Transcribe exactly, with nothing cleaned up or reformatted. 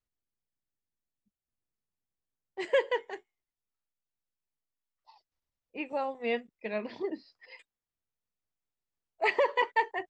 Igualmente, Carlos.